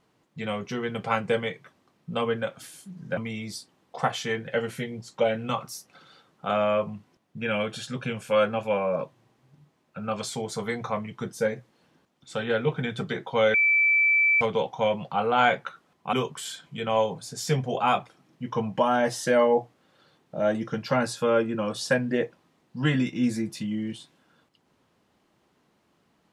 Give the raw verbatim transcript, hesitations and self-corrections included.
you know, during the pandemic, knowing that the economy's crashing, everything's going nuts. Um, you know, just looking for another another source of income, you could say. So yeah, looking into Bitcoin dot com, I like it looks, you know, it's a simple app. You can buy, sell, uh, you can transfer, you know, send it. Really easy to use.